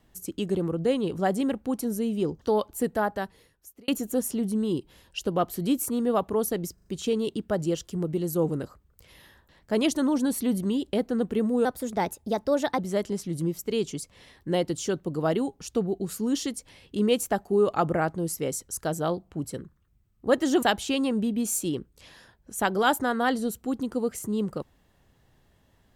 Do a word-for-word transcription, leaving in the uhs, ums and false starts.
Игорем Рудени Владимир Путин заявил, что, цитата, «встретиться с людьми, чтобы обсудить с ними вопросы обеспечения и поддержки мобилизованных». Конечно, нужно с людьми это напрямую обсуждать. Я тоже обязательно с людьми встречусь. На этот счет поговорю, чтобы услышать, иметь такую обратную связь, сказал Путин. В это же сообщением би би си. Согласно анализу спутниковых снимков,